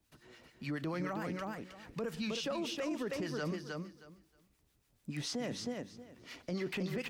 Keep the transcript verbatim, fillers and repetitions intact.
you were doing, right. doing right. But if you but show if you favoritism, favoritism, you sin. You sin. And you're convicted, and you're